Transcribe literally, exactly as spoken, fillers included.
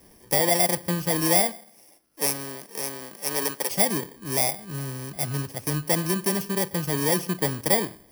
toda la responsabilidad en, en, en el empresario. La mm, administración también tiene su responsabilidad y su control.